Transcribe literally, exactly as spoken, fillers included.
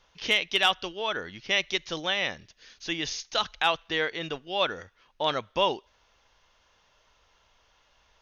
You can't get out the water. You can't get to land. So you're stuck out there in the water on a boat.